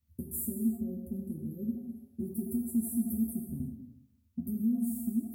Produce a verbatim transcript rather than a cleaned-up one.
excellent pour être good et qui est accessible gratuitement. De réussite